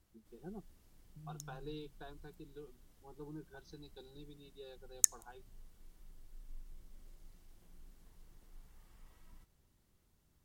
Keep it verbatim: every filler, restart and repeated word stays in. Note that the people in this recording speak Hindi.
ठीक है ना। और पहले एक टाइम था कि मतलब उन्हें घर से निकलने भी नहीं दिया जाता था, पढ़ाई